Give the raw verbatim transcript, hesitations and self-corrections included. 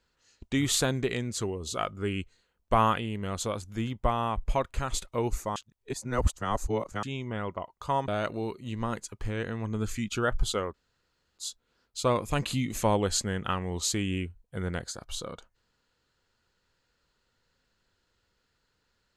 do send it in to us at the bar email. So that's the bar podcast oh five. It's no gmail dot com. Uh, well, you might appear in one of the future episodes. So thank you for listening, and we'll see you in the next episode.